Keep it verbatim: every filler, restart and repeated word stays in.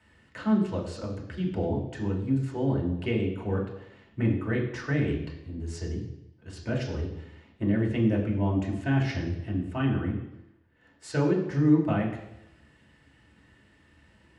Conflux of the people to a youthful and gay court made a great trade in the city, especially in everything that belonged to fashion and finery. So it drew by